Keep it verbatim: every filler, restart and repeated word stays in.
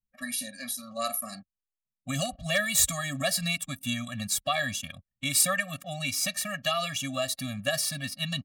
Appreciate it. It was a lot of fun. We hope Larry's story resonates with you and inspires you. He started with only six hundred dollars U S to invest in his inventory